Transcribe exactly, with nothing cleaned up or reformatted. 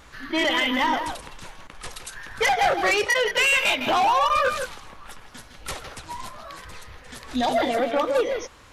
Dude, I know. Just read this damn dog! No one ever told me this.